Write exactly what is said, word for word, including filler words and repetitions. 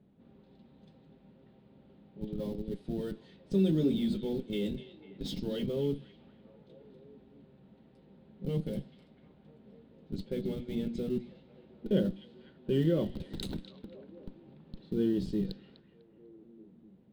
Hold it all the way forward. It's only really usable in destroy mode. Okay. Just peg one of the ends in. There. There you go. So there you see it.